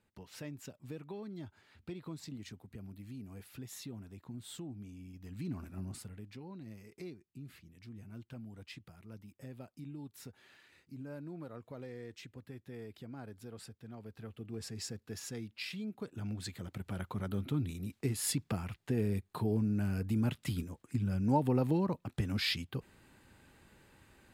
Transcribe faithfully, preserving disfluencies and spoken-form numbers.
senza vergogna. Per i consigli ci occupiamo di vino e flessione dei consumi del vino nella nostra regione, e infine Giuliana Altamura ci parla di Eva Illuz. Il numero al quale ci potete chiamare zero sette nove tre otto due sei sette sei cinque. La musica la prepara Corrado Antonini e si parte con Di Martino, il nuovo lavoro appena uscito.